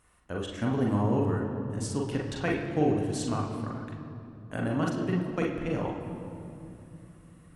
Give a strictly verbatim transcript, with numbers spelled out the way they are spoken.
I was trembling all over, and still kept tight hold of his smock frock, and I must have been quite pale.